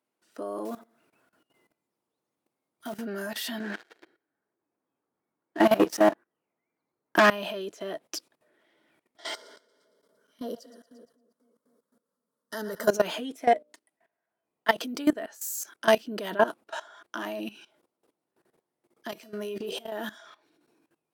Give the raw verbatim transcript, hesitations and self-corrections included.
full of emotion. I hate it. I hate it. Hate it. And because I hate it, I can do this. I can get up. I I can leave you here